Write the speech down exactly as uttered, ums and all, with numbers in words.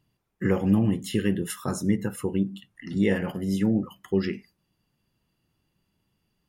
Leur nom est tiré de phrases métaphoriques liées à leur vision ou leur projet.